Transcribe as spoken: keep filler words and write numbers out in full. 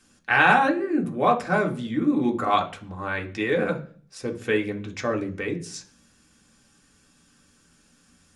"And what have you got, my dear?" said Fagin to Charley Bates.